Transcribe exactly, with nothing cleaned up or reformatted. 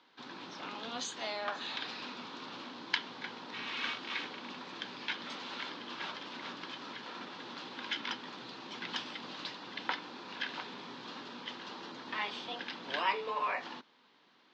So I'm almost there. I think one more.